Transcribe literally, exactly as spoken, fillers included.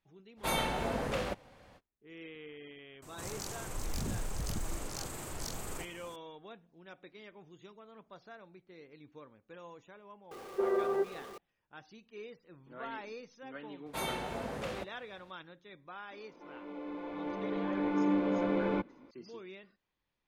Fundimos eh, Baeza, pero bueno, una pequeña confusión cuando nos pasaron, viste, el informe, pero ya lo vamos a cambiar. Así que es no Baeza hay, no hay con ningún... de larga nomás, ¿no? Che, Baeza. Sí, sí. Muy bien.